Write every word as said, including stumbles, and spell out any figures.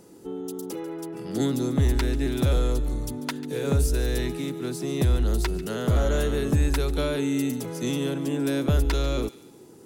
O mundo me vê de louco, eu sei que pro senhor não sou nada. Várias vezes eu caí, o senhor me levantou.